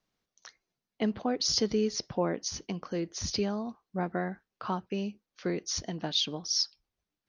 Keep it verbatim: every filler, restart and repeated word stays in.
Imports to these ports include steel, rubber, coffee, fruits and vegetables.